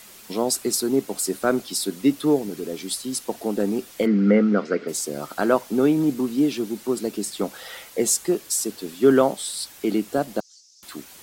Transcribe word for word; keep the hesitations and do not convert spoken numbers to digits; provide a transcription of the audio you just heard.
vengeance est sonnée pour ces femmes qui se détournent de la justice pour condamner elles-mêmes leurs agresseurs. Alors, Noémie Bouvier, je vous pose la question. Est-ce que cette violence est l'étape d'un tout ?